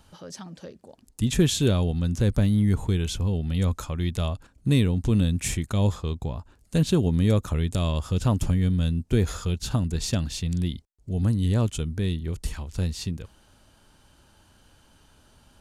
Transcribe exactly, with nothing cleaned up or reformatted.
合唱推广。的确是啊，我们在办音乐会的时候，我们要考虑到内容不能曲高和寡，但是我们又要考虑到合唱团员们对合唱的向心力，我们也要准备有挑战性的。